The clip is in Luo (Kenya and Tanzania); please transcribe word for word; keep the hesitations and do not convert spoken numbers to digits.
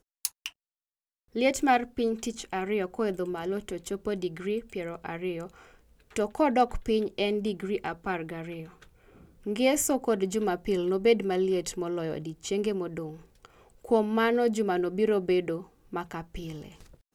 Liet mar piny tich ariyo koidho malo to chopo digri piero ariyo to kodok piny en digri apar gariyo. Ngeso kod Jumapil nobed maliet moloyo odiechienge modong'. Kuom mano jumano biro bedo maka pile.